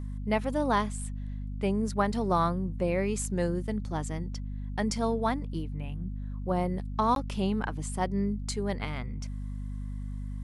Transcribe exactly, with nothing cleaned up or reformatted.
Nevertheless, things went along very smooth and pleasant until one evening when all came of a sudden to an end.